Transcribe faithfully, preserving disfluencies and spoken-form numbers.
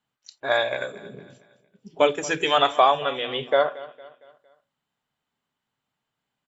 Eh, qualche settimana fa una mia amica